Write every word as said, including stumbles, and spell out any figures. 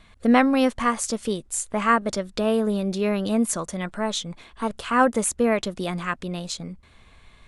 The memory of past defeats, the habit of daily enduring insult and oppression, had cowed the spirit of the unhappy nation.